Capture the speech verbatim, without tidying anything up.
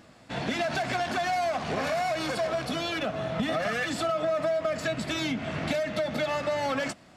Il attaque à l'intérieur. Oh, il sort le trune. Il est parti sur la roue avant, Max Hemsky. Quel tempérament.